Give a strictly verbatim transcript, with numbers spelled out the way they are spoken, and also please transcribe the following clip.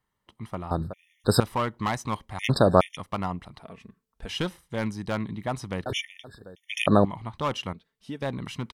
und verladen. Das erfolgt meist noch per Handarbeit auf Bananenplantagen. Per Schiff werden sie dann in die ganze Welt geschickt, anderem auch nach Deutschland. Hier werden im Schnitt